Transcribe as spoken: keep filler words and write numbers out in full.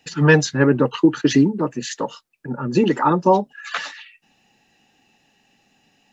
meeste mensen hebben dat goed gezien. Dat is toch een aanzienlijk aantal.